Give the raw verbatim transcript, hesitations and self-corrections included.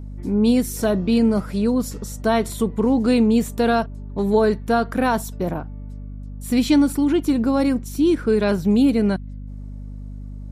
Мисс Сабина Хьюз стать супругой мистера Вольта Краспера. Священнослужитель говорил тихо и размеренно.